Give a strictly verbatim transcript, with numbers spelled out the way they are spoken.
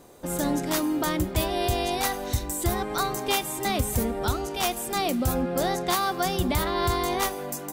บองเปิดกาไว้ได้